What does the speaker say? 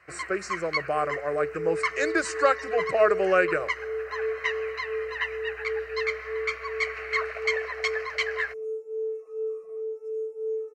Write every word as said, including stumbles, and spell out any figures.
spaces on the bottom are like the most indestructible part of a Lego.